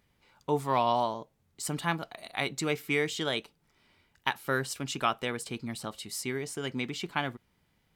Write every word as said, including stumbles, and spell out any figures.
overall, sometimes I do I fear she, like, at first when she got there was taking herself too seriously. Like, maybe she kind of